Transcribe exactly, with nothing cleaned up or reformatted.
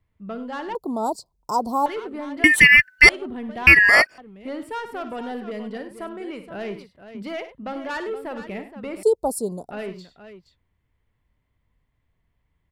बंगालक माछ आधारित व्यंजन पैघ भंडार मे हिल्सा सँ बनल व्यंजन सम्मिलित अछि जे बंगाली सबकेँ बेसी पसिन्न अछि।